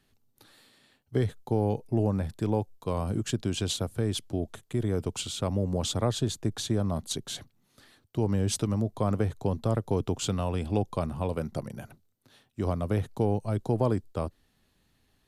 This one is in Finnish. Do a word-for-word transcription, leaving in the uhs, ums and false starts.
Vehko luonnehti Lokkaa yksityisessä Facebook-kirjoituksessa muun muassa rasistiksi ja natsiksi. Tuomioistuimen mukaan Vehkoon tarkoituksena oli Lokan halventaminen. Johanna Vehko aikoo valittaa